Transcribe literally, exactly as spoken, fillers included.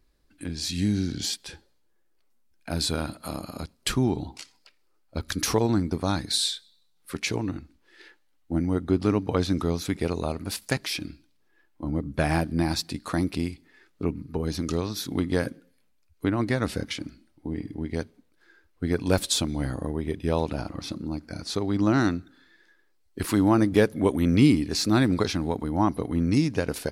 is used as a, a, a tool, a controlling device for children. When we're good little boys and girls, we get a lot of affection. When we're bad, nasty, cranky little boys and girls, we get we don't get affection. We we get we get left somewhere, or we get yelled at, or something like that. So we learn, if we want to get what we need, it's not even a question of what we want, but we need that affection.